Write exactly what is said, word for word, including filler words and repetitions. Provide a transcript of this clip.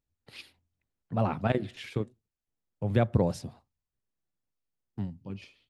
Vai lá, vai. Deixa eu- Vamos ver a próxima. Hum, pode.